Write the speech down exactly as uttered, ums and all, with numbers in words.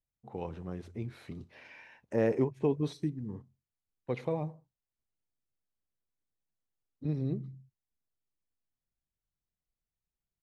Concórdia, mas enfim. É, eu sou do signo. Pode falar. Uhum.